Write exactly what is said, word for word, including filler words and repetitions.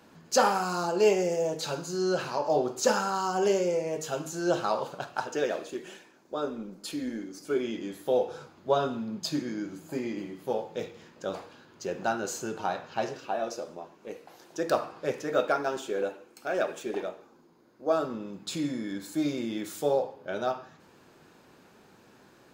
炸裂陈之豪哦，炸裂陈之豪，这个有趣。One two three four, one two three four， 哎，就简单的四拍，还是还有什么？哎，这个哎，这个刚刚学的，还有趣这个。One two three four， 然后。